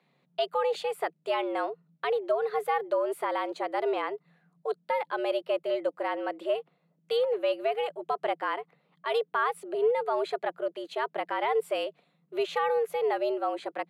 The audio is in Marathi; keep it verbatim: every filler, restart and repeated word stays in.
एकोणीसशे सत्त्याण्णव आणि दोन हजार दोन सालांच्या दरम्यान उत्तर अमेरिकेतील डुकरांमध्ये तीन वेगवेगळे उपप्रकार आणि पाच भिन्न वंश प्रकृतीच्या प्रकारांचे विषाणूंचे नवीन वंश प्रकार